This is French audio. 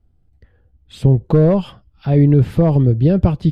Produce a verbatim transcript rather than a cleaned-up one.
Son corps a une forme bien particulière.